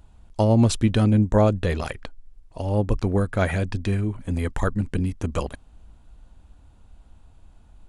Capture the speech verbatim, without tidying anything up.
All must be done in broad daylight, all but the work I had to do in the apartment beneath the building.